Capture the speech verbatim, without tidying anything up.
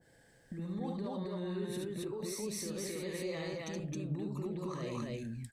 Le mot dormeuse peut aussi se référer à un type de boucle d'oreille.